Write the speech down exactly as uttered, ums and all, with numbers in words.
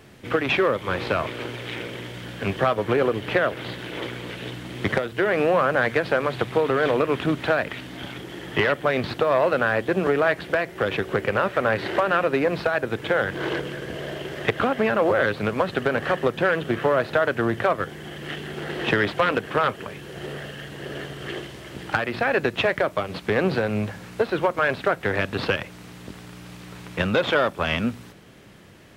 Pretty sure of myself, and probably a little careless. Because during one, I guess I must have pulled her in a little too tight. The airplane stalled, and I didn't relax back pressure quick enough, and I spun out of the inside of the turn. It caught me unawares, and it must have been a couple of turns before I started to recover. She responded promptly. I decided to check up on spins, and this is what my instructor had to say. In this airplane,